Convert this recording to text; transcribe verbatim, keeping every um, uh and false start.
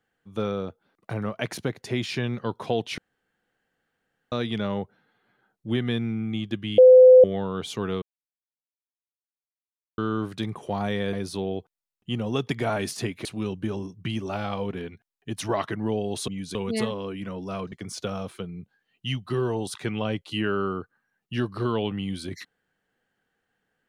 the, I don't know, expectation or culture, uh, you know, women need to be more sort of reserved and quiet, you know, let the guys take it, we'll be, be loud, and it's rock and roll, so music, so it's yeah. all, you know, loud and stuff, and you girls can like your your girl music.